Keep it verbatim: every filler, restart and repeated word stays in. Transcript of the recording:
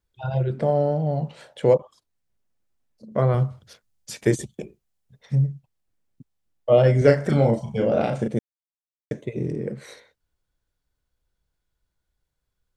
Ah, le temps, tu vois, voilà. C'était, c'était- voilà, exactement. C'était, voilà, c'était, c'était-